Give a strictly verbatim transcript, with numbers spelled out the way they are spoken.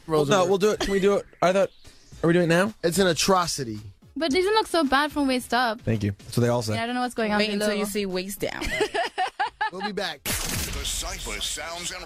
Well, no, we'll do it. Can we do it? I thought, are we doing it now? It's an atrocity. But they didn't look so bad from waist up. Thank you. That's what they all say. Yeah, I don't know what's going on. Wait until you see waist down. We'll be back. The Cypher Sounds and